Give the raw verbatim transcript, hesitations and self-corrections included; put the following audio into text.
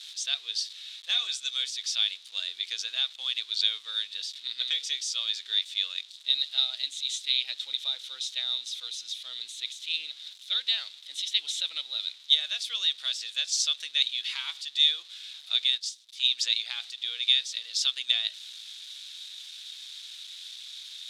That was that was the most exciting play because at that point it was over and just mm-hmm. a pick six is always a great feeling. And uh, N C State had twenty-five first downs versus Furman sixteen. Third down, N C State was seven of eleven. Yeah, that's really impressive. That's something that you have to do against teams that you have to do it against, and it's something that